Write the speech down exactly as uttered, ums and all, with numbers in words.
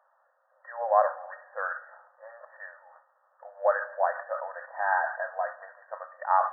do a lot of research into what it's like to own a cat and like maybe some of the options